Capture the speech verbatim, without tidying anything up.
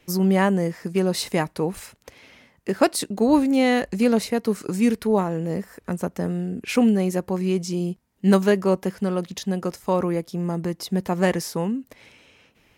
rozumianych wieloświatów, choć głównie wieloświatów wirtualnych, a zatem szumnej zapowiedzi nowego technologicznego tworu, jakim ma być metaversum.